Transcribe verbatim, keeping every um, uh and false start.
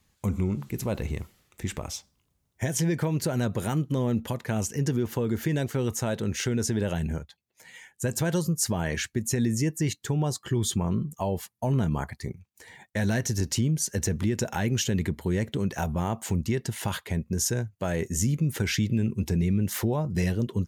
Und nun geht's weiter hier. Viel Spaß. Herzlich willkommen zu einer brandneuen Podcast-Interview-Folge. Vielen Dank für eure Zeit und schön, dass ihr wieder reinhört. Seit zweitausendzwei spezialisiert sich Thomas Klusmann auf Online-Marketing. Er leitete Teams, etablierte eigenständige Projekte und erwarb fundierte Fachkenntnisse bei sieben verschiedenen Unternehmen vor, während und